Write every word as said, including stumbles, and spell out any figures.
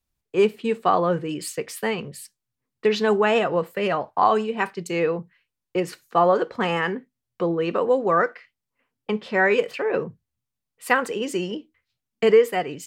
if you follow these six things. There's no way it will fail. All you have to do is follow the plan, believe it will work, and carry it through. Sounds easy. It is that easy.